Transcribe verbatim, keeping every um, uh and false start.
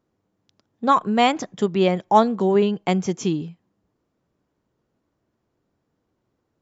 not meant to be an ongoing entity